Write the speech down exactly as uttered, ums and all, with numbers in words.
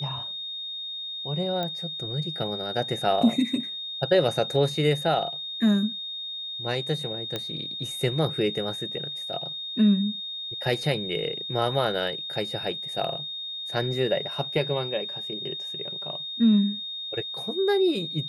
いや、俺はちょっと無理かもな。だってさ、例えばさ、投資でさ、うん、毎年毎年せんまん増えてますってなってさ、うん、会社員で、まあまあな会社入ってさ、さんじゅう代ではっぴゃくまんぐらい稼いでるとするやんか。うん。俺、こんなに